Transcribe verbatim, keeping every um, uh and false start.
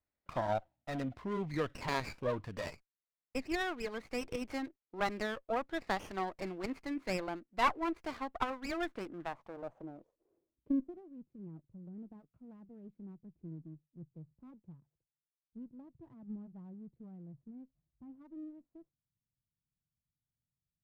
call and improve your cash flow today. If you're a real estate agent, lender, or professional in Winston-Salem that wants to help our real estate investor listeners, consider reaching out to learn about collaboration opportunities with this podcast. We'd love to add more value to our listeners by having you assist